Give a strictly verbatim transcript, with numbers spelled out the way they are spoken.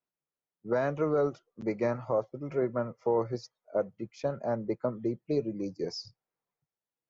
Vandervelde began hospital treatment for his addiction and became deeply religious.